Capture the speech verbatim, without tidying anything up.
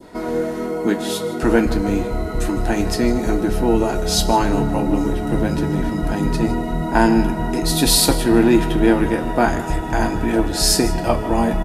which prevented me from painting, and before that a spinal problem which prevented me from painting. And it's just such a relief to be able to get back and be able to sit upright.